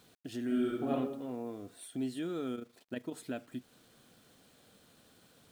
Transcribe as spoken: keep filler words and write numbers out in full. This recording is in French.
J'ai le programme en- en- sous mes yeux. Euh, la course la plus